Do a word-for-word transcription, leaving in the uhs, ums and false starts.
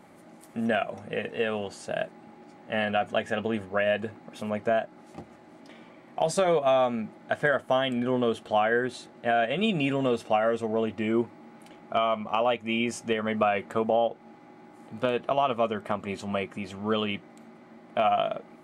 No, it, it will set. And I've, like I said, I believe red or something like that. Also, um, a pair of fine needle nose pliers. Uh, any needle nose pliers will really do. Um, I like these. They're made by Cobalt, but a lot of other companies will make these really uh,